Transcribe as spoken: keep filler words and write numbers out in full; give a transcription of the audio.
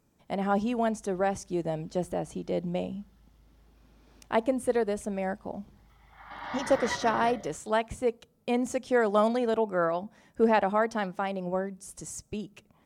and how he wants to rescue them just as he did me. I consider this a miracle. He took a shy, dyslexic, insecure, lonely little girl who had a hard time finding words to speak